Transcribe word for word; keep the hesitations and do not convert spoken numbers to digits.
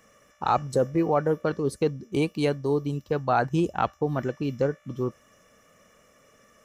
आप जब भी ऑर्डर करते हो उसके एक या दो दिन के बाद ही आपको मतलब कि इधर जो